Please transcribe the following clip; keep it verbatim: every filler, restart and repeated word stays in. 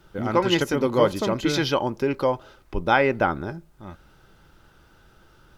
Nikomu nie chce dogodzić. On czy... pisze, że on tylko podaje dane, A.